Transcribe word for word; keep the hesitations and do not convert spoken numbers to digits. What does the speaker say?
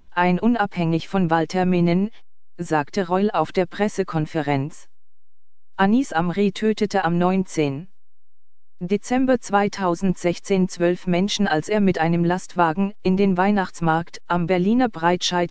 ein unabhängig von Walter Mennen, sagte Reul auf der Pressekonferenz. Anis Amri tötete am neunzehnten Dezember zweitausendsechzehn zwölf Menschen, als er mit einem Lastwagen in den Weihnachtsmarkt am Berliner Breitscheid